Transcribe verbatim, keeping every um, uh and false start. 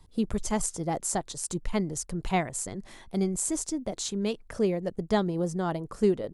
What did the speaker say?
He protested at such a stupendous comparison, and insisted that she make clear that the dummy was not included.